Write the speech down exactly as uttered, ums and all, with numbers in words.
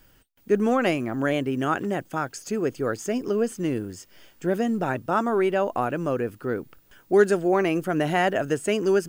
Good morning, I'm Randy Naughton at Fox two with your Saint Louis news, driven by Bomarito Automotive Group. Words of warning from the head of the Saint Louis